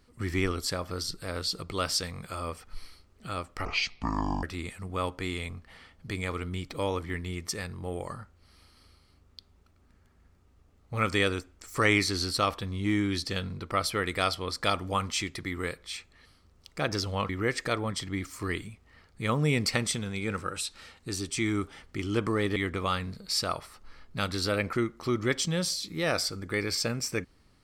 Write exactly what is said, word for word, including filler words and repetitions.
reveal itself as, as a blessing of of prosperity and well-being, being able to meet all of your needs and more. One of the other phrases that's often used in the prosperity gospel is God wants you to be rich. God doesn't want you to be rich. God wants you to be free. The only intention in the universe is that you be liberated of your divine self. Now, does that include richness? Yes, in the greatest sense that